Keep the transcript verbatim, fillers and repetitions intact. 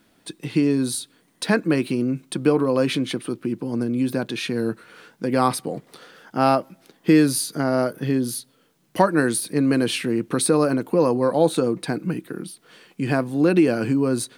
his tent making to build relationships with people and then use that to share the gospel. Uh, his uh, his partners in ministry, Priscilla and Aquila, were also tent makers. You have Lydia, who was